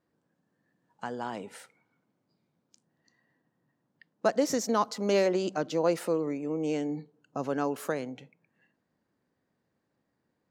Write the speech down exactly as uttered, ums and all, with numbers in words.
alive. But this is not merely a joyful reunion of an old friend.